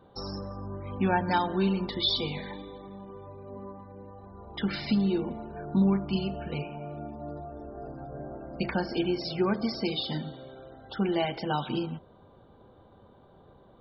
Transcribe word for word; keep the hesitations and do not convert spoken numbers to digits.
you are now willing to share, to feel more deeply, because it is your decision to let love in.